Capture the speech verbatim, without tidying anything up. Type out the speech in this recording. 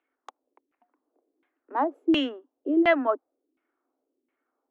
Masi ile mo